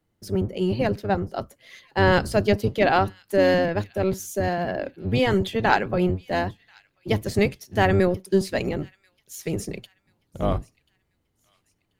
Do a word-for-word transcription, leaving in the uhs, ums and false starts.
som inte är helt förväntat. Uh, så att jag tycker att uh, Vettels uh, re-entry där var inte jättesnyggt. Däremot utsvängen svinsnygg. Ja.